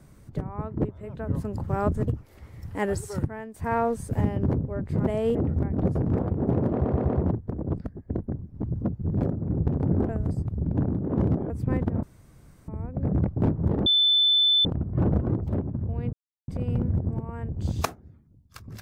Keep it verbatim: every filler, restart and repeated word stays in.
Dog. We picked up some quality at his friend's house, and we're trying to get back to school. That's my dog. Pointing, launch.